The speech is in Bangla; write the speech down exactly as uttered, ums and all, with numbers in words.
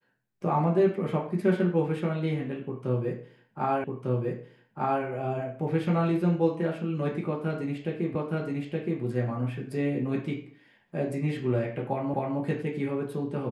তো আমাদের প্র সবকিছু আসলে প্রফেশনালি হ্যান্ডেল করতে হবে। আর করতে হবে। আর আ প্রফেশনালিজম বলতে আসলে নৈতিকতা জিনিসটাকেই কথা জিনিসটাকেই বোঝায়। মানুষের যে নৈতিক অ্যা জিনিসগুলা একটা কর্ম কর্মক্ষেত্রে কিভাবে চলতে হবে